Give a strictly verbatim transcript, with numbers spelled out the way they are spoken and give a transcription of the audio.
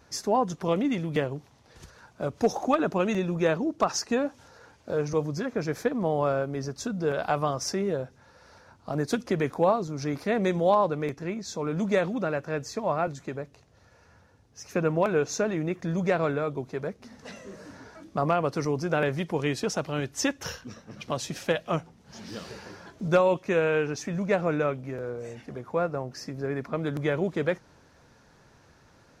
Histoire du premier des loups-garous. Euh, pourquoi le premier des loups-garous? Parce que euh, je dois vous dire que j'ai fait mon, euh, mes études avancées euh, en études québécoises où j'ai écrit un mémoire de maîtrise sur le loup-garou dans la tradition orale du Québec. Ce qui fait de moi le seul et unique loup-garologue au Québec. Ma mère m'a toujours dit, dans la vie, pour réussir, ça prend un titre. Je m'en suis fait un. Donc, euh, je suis loup-garologue euh, québécois. Donc, si vous avez des problèmes de loup-garou au Québec,